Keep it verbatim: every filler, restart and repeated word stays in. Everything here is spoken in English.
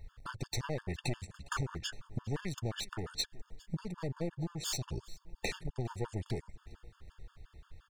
Raised by sports, led by Red Bull South, capable of everything.